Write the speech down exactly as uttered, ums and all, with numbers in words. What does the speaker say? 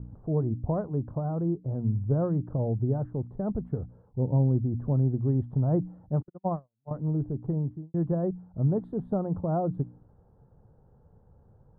forty, partly cloudy and very cold. The actual temperature will only be twenty degrees tonight. And for tomorrow, Martin Luther King Junior Day, a mix of sun and clouds.